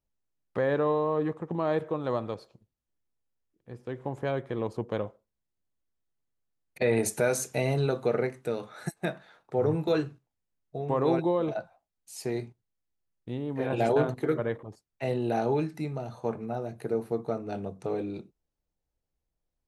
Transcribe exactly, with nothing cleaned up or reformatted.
Pero yo creo que me voy a ir con Lewandowski. Estoy confiado de que lo superó. Estás en lo correcto. Por un gol. Un Por un gol. gol. Ah, sí. Y mira En si la, ul- están creo, parejos. en la última jornada creo fue cuando anotó el,